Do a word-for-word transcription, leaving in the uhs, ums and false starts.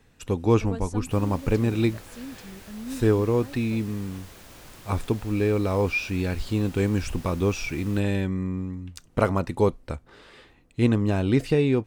στον κόσμο που ακούσει το όνομα Premier League, θεωρώ ότι αυτό που λέει ο λαός, η αρχή είναι το ίμιση του παντός, είναι πραγματικότητα. Είναι μια αλήθεια η